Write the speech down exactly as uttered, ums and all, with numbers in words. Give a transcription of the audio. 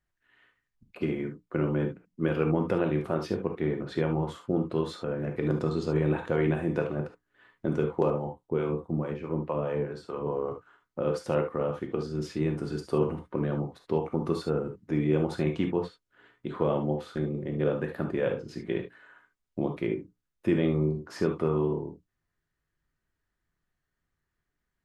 que bueno, me, me remontan a la infancia porque nos íbamos juntos. En aquel entonces habían las cabinas de internet. Entonces jugábamos juegos como Age of Empires o uh, StarCraft y cosas así. Entonces todos nos poníamos todos juntos, uh, dividíamos en equipos y jugábamos en, en grandes cantidades. Así que como que tienen cierto